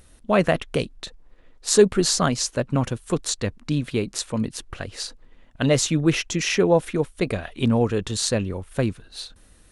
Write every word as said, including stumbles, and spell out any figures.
Why that gate, so precise that not a footstep deviates from its place, unless you wish to show off your figure in order to sell your favours?